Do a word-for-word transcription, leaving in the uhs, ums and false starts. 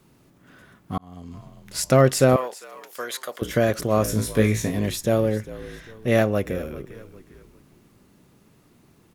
Um, starts out first couple tracks, Lost in Space and Interstellar. They have like a